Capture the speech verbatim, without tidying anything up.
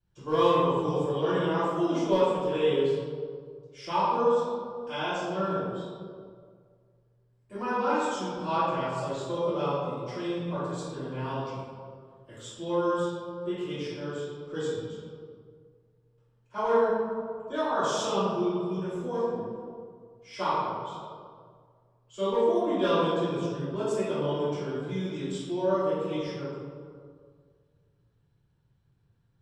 To grow a fool for learning. And our foolish thought for today is shoppers as learners. In my last two podcasts, I spoke about the trained participant analogy: explorers, vacationers, prisoners. However, there are some who include a fourth group: shoppers. So before we delve into this group, let's take a moment to review the explorer vacationer group.